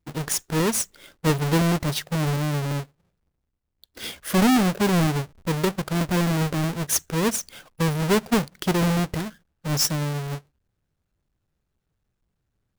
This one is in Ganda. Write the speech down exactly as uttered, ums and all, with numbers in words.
Express wevudde mita kikumi n'emu. Fuluma enkulungo edde ku Kampala Modern Express wevuddeko kilomita musanvu.